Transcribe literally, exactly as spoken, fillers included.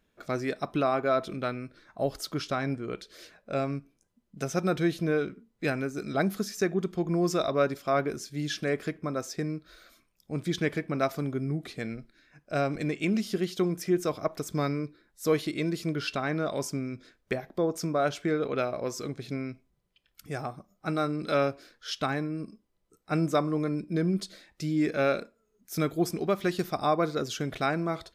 quasi ablagert und dann auch zu Gestein wird. Ähm, das hat natürlich eine, ja, eine langfristig sehr gute Prognose, aber die Frage ist, wie schnell kriegt man das hin und wie schnell kriegt man davon genug hin? Ähm, in eine ähnliche Richtung zielt es auch ab, dass man solche ähnlichen Gesteine aus dem Bergbau zum Beispiel oder aus irgendwelchen ja, anderen äh, Steinansammlungen nimmt, die äh, zu einer großen Oberfläche verarbeitet, also schön klein macht